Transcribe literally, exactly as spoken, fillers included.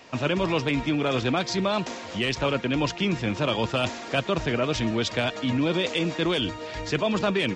Alcanzaremos los veintiún grados de máxima y a esta hora tenemos quince en Zaragoza, catorce grados en Huesca y nueve en Teruel. Sepamos también